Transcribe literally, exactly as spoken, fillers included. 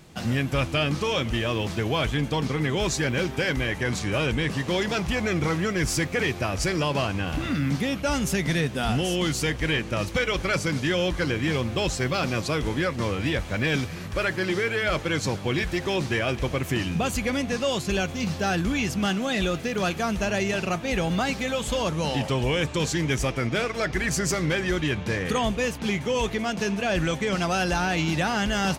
Mientras tanto, enviados de Washington renegocian el T M E C en Ciudad de México y mantienen reuniones secretas en La Habana. Hmm, ¿qué tan secretas? Muy secretas, pero trascendió que le dieron dos semanas al gobierno de Díaz-Canel para que libere a presos políticos de alto perfil. Básicamente dos, el artista Luis Manuel Otero Alcántara y el rapero Michael Osorbo. Y todo esto sin desatender la crisis en Medio Oriente. Trump explicó que mantendrá el bloqueo naval a Irán hasta